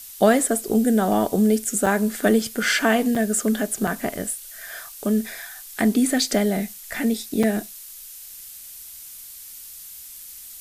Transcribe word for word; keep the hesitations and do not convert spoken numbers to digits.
äußerst ungenauer, um nicht zu sagen völlig bescheidener Gesundheitsmarker ist. Und an dieser Stelle kann ich ihr